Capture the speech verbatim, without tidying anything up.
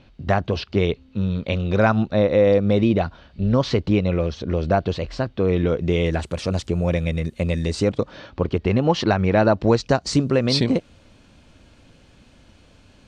datos que mm, en gran eh, eh, medida no se tienen los, los datos exactos de, lo, de las personas que mueren en el, en el desierto, porque tenemos la mirada puesta simplemente... Sí.